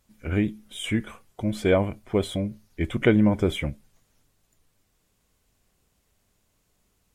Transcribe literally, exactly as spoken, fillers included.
Riz, sucre, conserves, poissons et toute l'alimentation.